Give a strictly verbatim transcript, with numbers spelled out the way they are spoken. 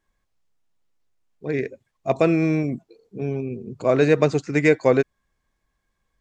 वही अपन कॉलेज में अपन सोचते थे कि कॉलेज